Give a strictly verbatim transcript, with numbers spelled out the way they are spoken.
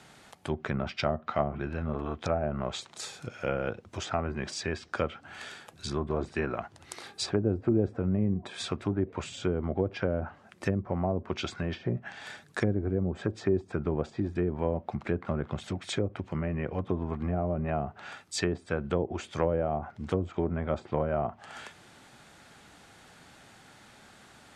Tukaj nas čaka, glede na dotrajanost eh, posameznih cest, kar zelo dosti dela. Seveda, z druge strani so tudi pos, mogoče tempo malo počasnejši, ker gremo vse ceste do vasi zdaj v kompletno rekonstrukcijo. To pomeni od odvodnjavanja ceste do ustroja, do zgornjega sloja.